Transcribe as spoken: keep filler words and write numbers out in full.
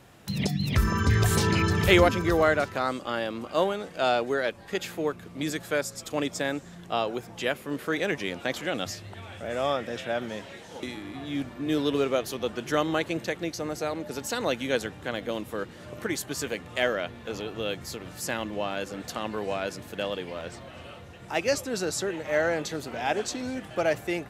Hey, you're watching Gear Wire dot com. I am Owen. Uh, we're at Pitchfork Music Fest twenty ten uh, with Jeff from Free Energy, and thanks for joining us. Right on. Thanks for having me. You, you knew a little bit about sort of the, the drum miking techniques on this album, because it sounded like you guys are kind of going for a pretty specific era, as a, like sort of sound-wise and timbre-wise and fidelity-wise. I guess there's a certain era in terms of attitude, but I think